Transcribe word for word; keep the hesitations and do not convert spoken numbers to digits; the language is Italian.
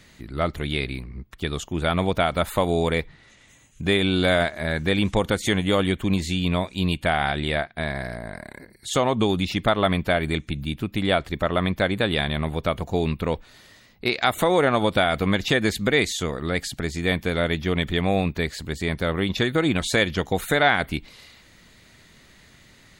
l'altro ieri, chiedo scusa, hanno votato a favore del, eh, dell'importazione di olio tunisino in Italia. Eh, sono dodici parlamentari del P D, tutti gli altri parlamentari italiani hanno votato contro. E a favore hanno votato Mercedes Bresso, l'ex presidente della regione Piemonte, ex presidente della provincia di Torino, Sergio Cofferati,